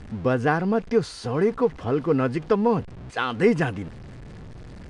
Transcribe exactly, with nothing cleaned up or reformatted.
बजारमा त्यो सडेको फलको नजिक त म जाँदै जाँदिन।